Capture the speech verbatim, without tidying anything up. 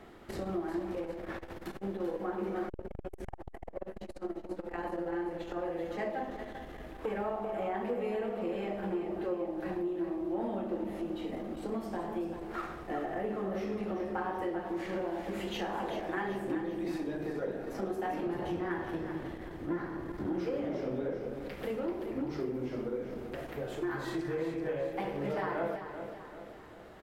sono anche appunto anche di mancanza, ci sono appunto case, lande, storie, eccetera, però è anche vero che hanno avuto un cammino molto difficile, non sono stati eh, riconosciuti come parte della cultura ufficiale, anzi sono stati emarginati. Ma non è vero. Prego? Prego? Che ha ecco, esatto.